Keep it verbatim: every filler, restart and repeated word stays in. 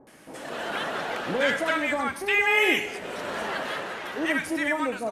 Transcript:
Next time you're going, Stevie! Even Stevie Wonder's